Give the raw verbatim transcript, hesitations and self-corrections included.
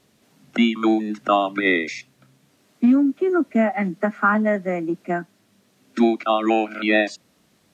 بمنتهى بيش. يمكنك أن تفعل ذلك. Du kan yes.